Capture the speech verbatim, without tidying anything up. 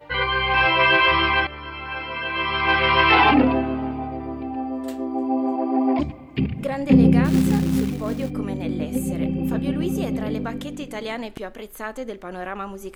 Grande eleganza sul podio come nell'essere. Fabio Luisi è tra le bacchette italiane più apprezzate del panorama musicale